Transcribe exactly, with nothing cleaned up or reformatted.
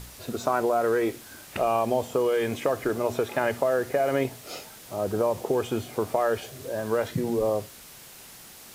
Assigned Ladder eight. Uh, I'm also an instructor at Middlesex County Fire Academy. Uh, develop courses for fire and rescue uh,